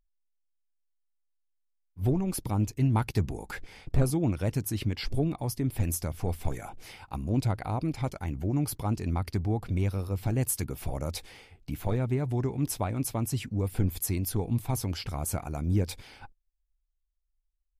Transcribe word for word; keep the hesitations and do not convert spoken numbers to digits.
Wohnungsbrand in Magdeburg. Person rettet sich mit Sprung aus dem Fenster vor Feuer. Am Montagabend hat ein Wohnungsbrand in Magdeburg mehrere Verletzte gefordert. Die Feuerwehr wurde um zweiundzwanzig Uhr fünfzehn zur Umfassungsstraße alarmiert.